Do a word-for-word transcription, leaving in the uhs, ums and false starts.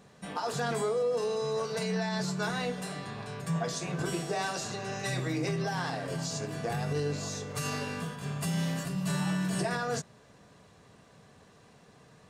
I was on the road late last night. I seen pretty Dallas in every headlight. So Dallas, Dallas.